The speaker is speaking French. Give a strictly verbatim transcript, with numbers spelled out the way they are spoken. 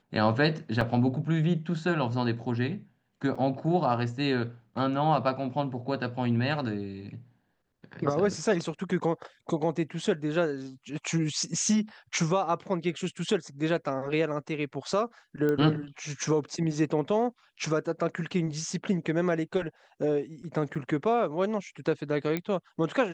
Et en fait, j'apprends beaucoup plus vite tout seul en faisant des projets que en cours à rester euh, un an à pas comprendre pourquoi t'apprends une merde et, et Bah ça. ouais, c'est ça. Et surtout que quand, quand, quand tu es tout seul, déjà, tu, tu- si si tu vas apprendre quelque chose tout seul, c'est que déjà, tu as un réel intérêt pour ça. Le, le- Hum, tu, tu vas optimiser ton temps, tu vas t- t'inculquer une discipline que même à l'école, euh, ils ils t'inculquent pas. Ouais, non, je suis tout à fait d'accord avec toi. Mais en tout cas,